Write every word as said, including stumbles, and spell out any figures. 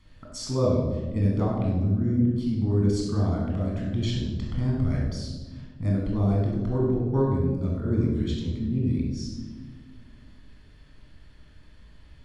slow in adopting the rude keyboard ascribed by tradition to panpipes and applied to the portable organ of early Christian communities.